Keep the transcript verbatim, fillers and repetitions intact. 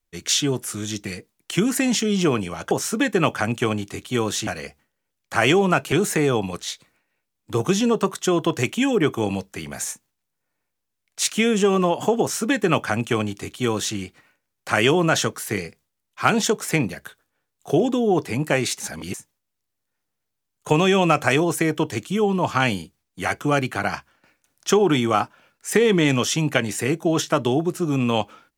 歴史を通じてきゅうせんしゅ以上にはすべての環境に適応しられ、多様な形成を持ち、独自の特徴と適応力を持っています。地球上のほぼすべての環境に適応し、多様な食性、繁殖戦略、行動を展開してさみです。このような多様性と適応の範囲、役割から、鳥類は生命の進化に成功した動物群の